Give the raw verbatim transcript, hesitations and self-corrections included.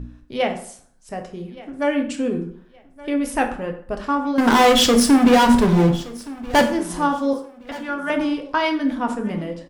Yes, said he, yes. Very true. Here we separate, but Havel and I shall soon be after you. That is, Havel, if you are ready, I am in half a minute.